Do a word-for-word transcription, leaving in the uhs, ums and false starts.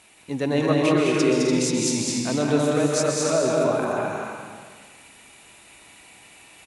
In the name of purity and decency, and under threats of hellfire.